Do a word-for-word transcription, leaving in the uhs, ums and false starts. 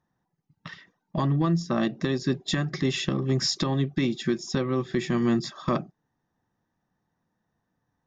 On one side there is a gently shelving stony beach with several fishermen's huts.